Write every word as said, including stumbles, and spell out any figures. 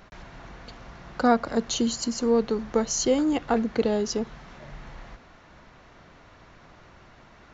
как очистить воду в бассейне от грязи